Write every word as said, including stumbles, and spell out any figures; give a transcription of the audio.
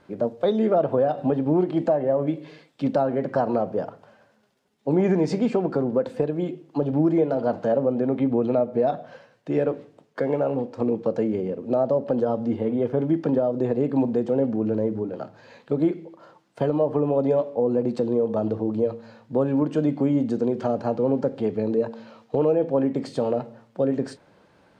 ये तो पहली बार होया, मजबूर किया गया वो भी कि टारगेट करना पिया। उम्मीद नहीं सी कि शुभ करूँ, बट फिर भी मजबूर ही इन्ना करता यार बंदे नूं कि बोलना पिया। तो यार कंगना नूं तुहानूं पता ही है यार, ना तो पंजाब दी हैगी है, फिर भी पंजाब के हरेक मुद्दे च उन्हें बोलना ही बोलना, क्योंकि फिल्मां फिल्मां उहदियां ऑलरेडी चलनियां बंद हो गई। बॉलीवुड च उहदी कोई इज्जत नहीं, थां थां तो उहनूं धक्के पैंदे आ। हुण उहने पॉलीटिक्स च आउणा, पॉलीटिक्स